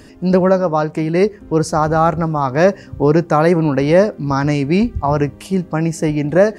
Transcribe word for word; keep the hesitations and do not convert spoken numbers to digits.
இந்த உலக வாழ்க்கையிலே ஒரு சாதாரணமாக ஒரு தலைவனுடைய மனைவி அவருக்கு கீழ் பணி செய்கின்ற